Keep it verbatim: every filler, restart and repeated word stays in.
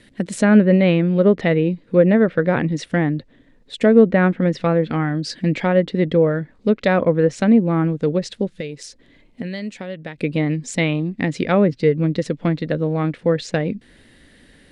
At the sound of the name, little Teddy, who had never forgotten his friend, struggled down from his father's arms and trotted to the door, looked out over the sunny lawn with a wistful face, and then trotted back again, saying, as he always did when disappointed at the longed-for sight,